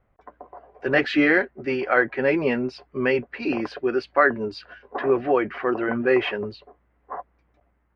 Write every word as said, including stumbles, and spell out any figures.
The next year, the Acarnanians made peace with the Spartans to avoid further invasions.